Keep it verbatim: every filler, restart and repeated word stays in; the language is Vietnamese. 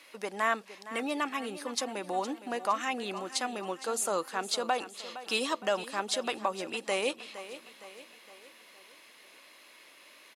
Việt Nam, nếu như năm hai nghìn không trăm mười bốn mới có hai nghìn một trăm mười một cơ sở khám chữa bệnh, ký hợp đồng khám chữa bệnh bảo hiểm y tế,